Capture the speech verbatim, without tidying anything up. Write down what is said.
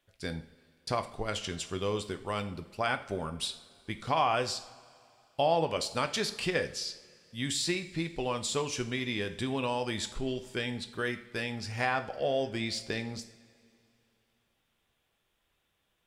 and tough questions for those that run the platforms, because all of us, not just kids, you see people on social media doing all these cool things, great things, have all these things.